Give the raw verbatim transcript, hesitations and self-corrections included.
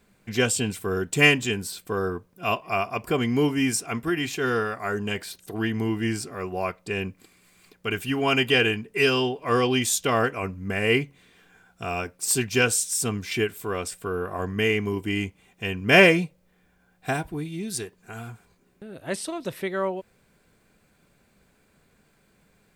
suggestions for tangents for uh, uh, upcoming movies. I'm pretty sure our next three movies are locked in. But if you want to get an ill early start on May, uh, suggest some shit for us for our May movie. And May, hap we use it. Uh, I still have to figure out